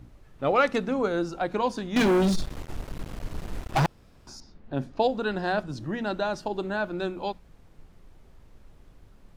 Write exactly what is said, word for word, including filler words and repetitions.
Now what I could do is, I could also use a hadas and fold it in half, this green hadas folded in half, and then all